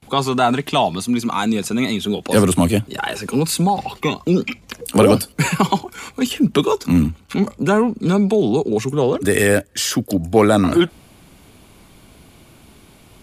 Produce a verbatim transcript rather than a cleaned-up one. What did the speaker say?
Altså, det er en reklame som liksom er en nyhetssending. Ingen som går på. Jeg vil du smake? Ja, jeg kan godt smake. Mm. Var det godt? Ja, det var kjempegodt. Mm. Det er jo det er bolle og sjokolade. Det er sjokobollen.